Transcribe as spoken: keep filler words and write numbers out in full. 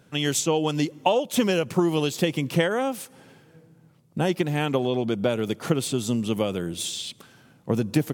in your soul, when the ultimate approval is taken care of, now you can handle a little bit better the criticisms of others or the difficult